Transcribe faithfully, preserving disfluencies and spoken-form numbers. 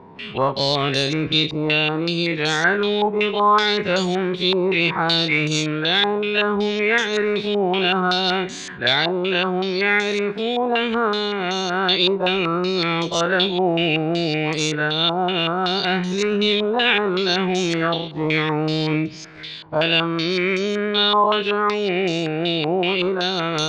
وقال لفتيانه جعلوا بضاعتهم في رحالهم لعلهم يعرفونها, لعلهم يعرفونها إذا انقلبوا إلى أهلهم لعلهم يرجعون. فلما رجعوا إلى